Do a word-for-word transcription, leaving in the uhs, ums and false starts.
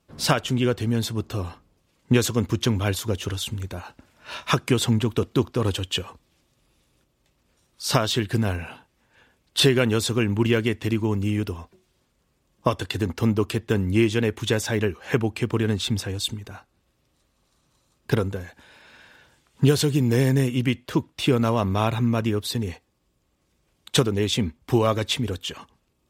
사춘기가 되면서부터 녀석은 부쩍 말수가 줄었습니다. 학교 성적도 뚝 떨어졌죠. 사실 그날 제가 녀석을 무리하게 데리고 온 이유도 어떻게든 돈독했던 예전의 부자 사이를 회복해보려는 심사였습니다. 그런데 녀석이 내내 입이 툭 튀어나와 말 한마디 없으니 저도 내심 부하같이 밀었죠.